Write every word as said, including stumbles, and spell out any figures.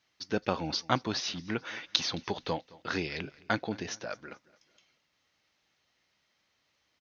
d'apparence impossible qui sont pourtant réelles, incontestables.